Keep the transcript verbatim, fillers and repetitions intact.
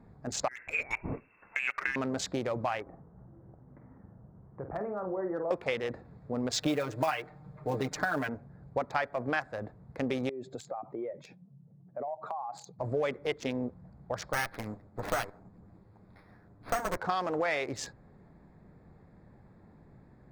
and start a mosquito bite. Depending on where you're located when mosquitoes bite will determine what type of method can be used to stop the itch. At all costs, avoid itching or scratching the site. Some of the common ways